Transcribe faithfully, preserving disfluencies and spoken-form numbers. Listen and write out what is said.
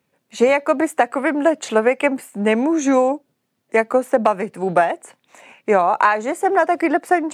že jakoby s takovýmhle člověkem nemůžu jako se bavit vůbec, jo, a že jsem na takovýhle psaní